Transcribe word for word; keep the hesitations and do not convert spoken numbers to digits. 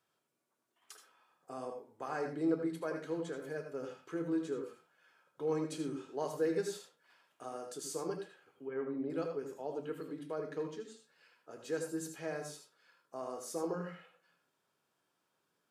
Uh, by being a Beachbody coach, I've had the privilege of going to Las Vegas uh, to Summit, where we meet up with all the different Beachbody coaches. Uh, just this past uh, summer,